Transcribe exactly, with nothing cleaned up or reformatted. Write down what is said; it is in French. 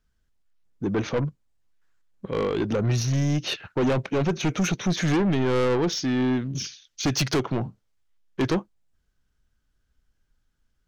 des belles femmes. Il euh, y a de la musique. Ouais, y a un... En fait, je touche à tous les sujets, mais euh, ouais, c'est c'est TikTok moi. Et toi?